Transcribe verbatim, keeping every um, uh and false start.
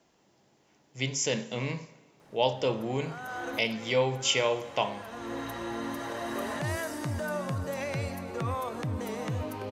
Vincent Ng, Walter Woon, and Yeo Cheow Tong.